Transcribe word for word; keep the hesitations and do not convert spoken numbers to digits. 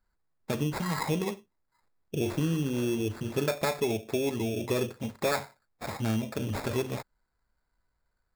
فدي مساحة حلوة، وفي في الفيلا بتاعته بول وجاردن وبتاع، احنا ممكن نستغله.